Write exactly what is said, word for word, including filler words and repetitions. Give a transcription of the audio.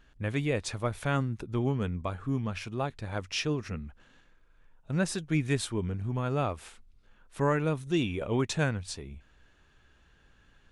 Never yet have I found the woman by whom I should like to have children, unless it be this woman whom I love, for I love thee, O Eternity.